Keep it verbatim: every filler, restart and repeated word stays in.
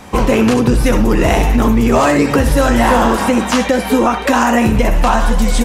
Tá imundo seu moleque, não me olhe com esse olhar. Só o sentir da sua cara ainda é fácil de